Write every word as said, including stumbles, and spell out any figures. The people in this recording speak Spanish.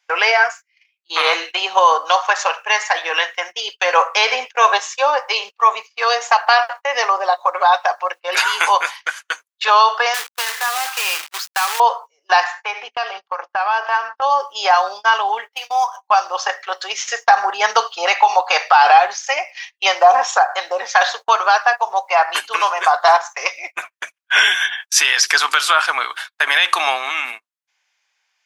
lo leas. Y ah. él dijo, no fue sorpresa, yo lo entendí, pero él improvisó, improvisó esa parte de lo de la corbata, porque él dijo, yo pensaba que Gustavo, la estética le importaba tanto, y aún a lo último, cuando se explotó y se está muriendo, quiere como que pararse y enderezar, enderezar su corbata, como que a mí tú no me mataste. Sí, es que es un personaje muy... También hay como un...